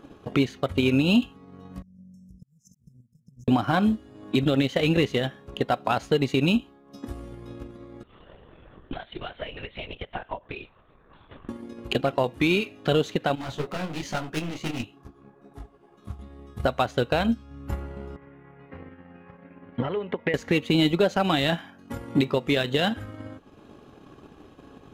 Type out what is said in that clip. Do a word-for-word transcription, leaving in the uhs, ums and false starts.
kopi seperti ini. Terjemahan Indonesia Inggris ya. Kita paste di sini. Nah, si bahasa Inggrisnya ini kita copy. Kita copy, terus kita masukkan di samping di sini. Kita pastekan. Lalu untuk deskripsinya juga sama ya. Di copy aja.